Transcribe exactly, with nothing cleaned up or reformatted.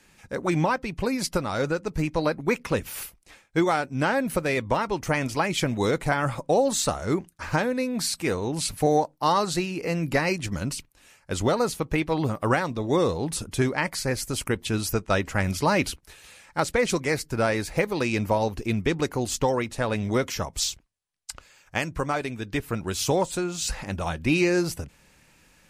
we might be pleased to know that the people at Wycliffe, who are known for their Bible translation work, are also honing skills for Aussie engagement, as well as for people around the world to access the scriptures that they translate. Our special guest today is heavily involved in biblical storytelling workshops and promoting the different resources and ideas that